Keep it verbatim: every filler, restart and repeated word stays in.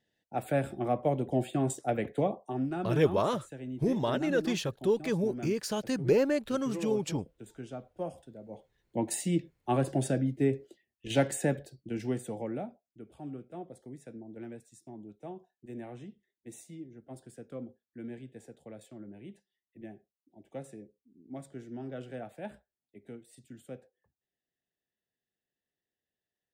à faire un rapport de confiance avec toi en amenant અરે વાહ, cette sérénité, હું en માની amenant નથી cette શકતો કે confiance હું moi-même. એક સાથે Parce que બે oui, મેઘધનુષ toujours જોઉં છું. autour de ce que j'apporte d'abord. Donc si en responsabilité, j'accepte de jouer ce rôle-là, de prendre le temps, parce que oui, ça demande de l'investissement de temps, d'énergie, mais si je pense que cet homme le mérite et cette relation le mérite, eh bien, en tout cas, c'est moi ce que je m'engagerai à faire, et que si tu le souhaites,